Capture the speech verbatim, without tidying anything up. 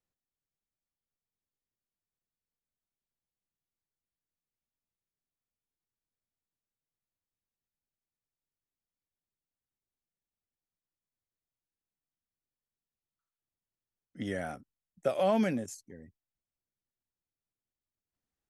Yeah. The Omen is scary.